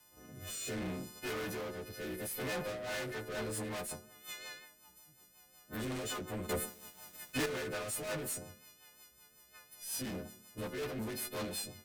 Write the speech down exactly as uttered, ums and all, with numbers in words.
Чем первое дело, как подходить к инструменту, а им как правильно заниматься. Немножко пунктов. Первое — это расслабиться сильно, но при этом быть в тонусе.